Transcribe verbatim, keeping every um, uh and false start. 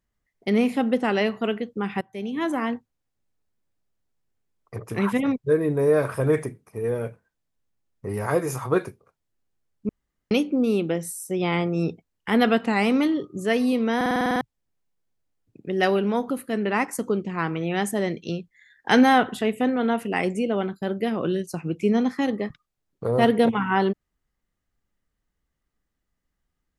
ان هي خبت عليا وخرجت مع حد تاني هزعل. انت يعني فاهم. محسساني ان هي خانتك. هي هي عادي صاحبتك. خانتني بس يعني انا بتعامل زي ما لو الموقف كان بالعكس كنت هعمل. يعني مثلا ايه، انا شايفه انه انا في العادي لو انا خارجه هقول لصاحبتي ان انا خارجه اه. خارجه مع